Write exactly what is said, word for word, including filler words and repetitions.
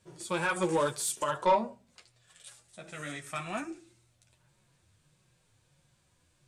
So I have the word sparkle. That's a really fun one.